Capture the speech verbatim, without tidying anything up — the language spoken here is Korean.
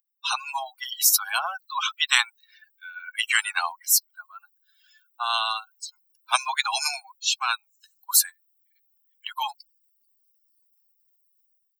반목이 있어야 또 합의된 어, 의견이 나오겠습니다만 아, 지금 반목이 너무 심한 곳에 그리고